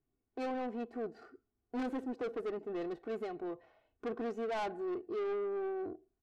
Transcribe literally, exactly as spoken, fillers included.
eu não vi tudo. Não sei se me estou a fazer entender, mas, por exemplo, por curiosidade, eu